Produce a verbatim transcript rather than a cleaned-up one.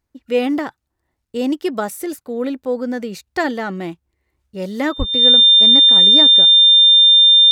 വേണ്ട! എനിക്ക് ബസിൽ സ്കൂളിൽ പോകുന്നത് ഇഷ്ടല്ല, അമ്മേ. എല്ലാ കുട്ടികളും എന്നെ കളിയാക്കാ.